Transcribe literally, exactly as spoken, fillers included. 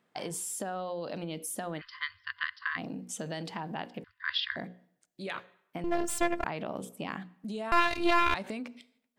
is so, I mean, it's so intense at that time. So then to have that type of pressure. Yeah. And those sort of idols. Yeah. Yeah. Yeah. I think